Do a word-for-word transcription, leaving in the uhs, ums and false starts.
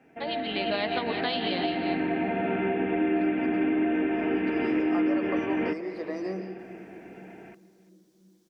नहीं मिलेगा, ऐसा होता ही है। अगर अपन लोग कहीं भी चलेंगे